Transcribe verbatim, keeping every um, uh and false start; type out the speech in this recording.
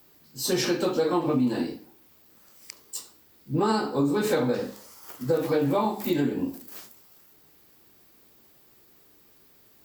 Ce serait toute la grande robinaille. Demain, au vrai faire belle, d'après le vent, puis la lune.